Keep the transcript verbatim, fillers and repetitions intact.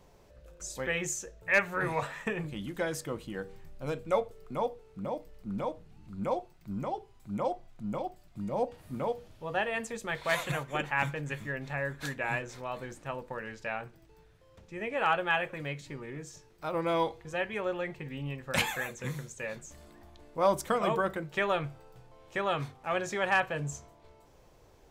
Space Wait. everyone. Okay, you guys go here. And then, nope, nope, nope, nope, nope, nope, nope, nope, nope, nope. Well, that answers my question of what happens if your entire crew dies while there's teleporters down. Do you think it automatically makes you lose? I don't know. Because that'd be a little inconvenient for our current circumstance. Well, it's currently oh, broken. Kill him. Kill him. I want to see what happens.